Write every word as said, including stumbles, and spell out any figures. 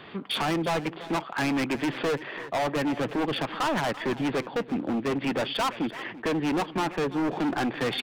scheinbar gibt es noch eine gewisse organisatorische Freiheit für diese Gruppen. Und wenn sie das schaffen, können sie nochmal versuchen, an verschiedenen